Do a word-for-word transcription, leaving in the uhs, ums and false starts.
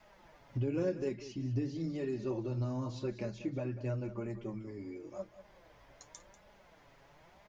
De l'index, il désignait les ordonnances qu'un subalterne collait au mur.